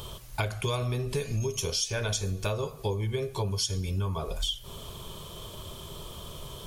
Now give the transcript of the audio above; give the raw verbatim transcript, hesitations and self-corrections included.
Actualmente muchos se han asentado o viven como seminómadas.